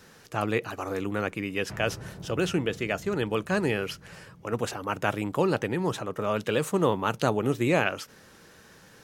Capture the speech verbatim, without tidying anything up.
Álvaro de Luna de aquí de Illescas sobre su investigación en volcanes. Bueno, pues a Marta Rincón la tenemos al otro lado del teléfono. Marta, buenos días.